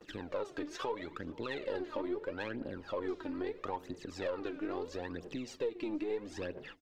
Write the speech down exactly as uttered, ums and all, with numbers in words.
And aspects, how you can play and how you can earn and how you can make profits as the underground, the N F T staking games that